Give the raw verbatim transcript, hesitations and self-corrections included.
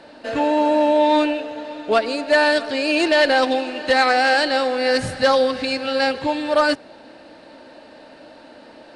وإذا قيل لهم تعالوا يستغفر لكم رسول